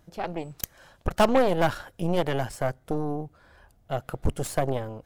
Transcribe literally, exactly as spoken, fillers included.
Encik Amrin? Pertama ialah ini adalah satu uh, keputusan yang